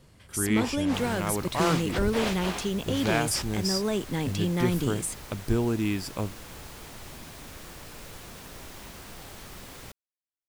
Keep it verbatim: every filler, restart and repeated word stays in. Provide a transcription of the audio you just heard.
creation. Smuggling drugs between the early nineteen eighties and the late nineteen nineties. The abilities of